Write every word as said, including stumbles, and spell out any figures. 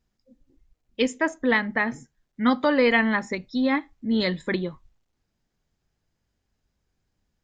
Estas plantas no toleran la sequía ni el frío.